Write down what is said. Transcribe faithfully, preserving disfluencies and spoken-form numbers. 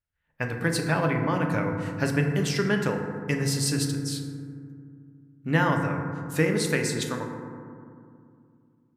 and the Principality of Monaco has been instrumental in this assistance. Now, though, famous faces from